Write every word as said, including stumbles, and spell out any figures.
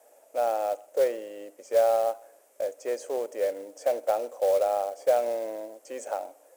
那对于比较呃接触点，像港口啦、像机场，